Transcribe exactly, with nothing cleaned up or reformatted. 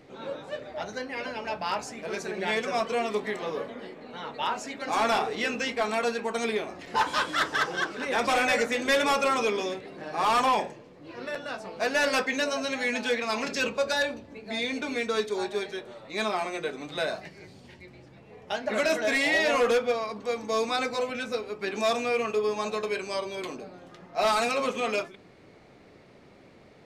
അത് തന്നെയാണ് നമ്മുടെ ബാർ സീക്വൻസിൽ മാത്രമാണ് ഇതൊക്കെ ഉള്ളത്. ബാർ സീക്വൻസ് ആണോ? ഈ എന്താ ഈ കണ്ണാട വെച്ചിട്ട് പൊട്ടം കളിക്കണം? ഞാൻ പറയണേ സിനിമയിൽ മാത്രമാണോ ഇതുള്ളത്? ആണോ? അല്ല അല്ല പിന്നെ എന്തെങ്കിലും വീണ്ടും ചോദിക്കണം. നമ്മൾ ചെറുപ്പക്കാർ വീണ്ടും വീണ്ടും അത് ചോദിച്ചു ചോദിച്ച് ഇങ്ങനെ നാണം കണ്ടായിരുന്നു. മനസ്സിലായ? ഇവിടെ സ്ത്രീയോട് ബഹുമാനക്കുറവിൽ പെരുമാറുന്നവരുണ്ട്, ബഹുമാനത്തോടെ പെരുമാറുന്നവരുണ്ട്. അത് ആണുങ്ങളുടെ പ്രശ്നമല്ല.